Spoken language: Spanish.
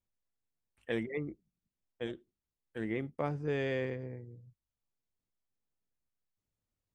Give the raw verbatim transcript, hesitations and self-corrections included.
El Game, el, el Game Pass de,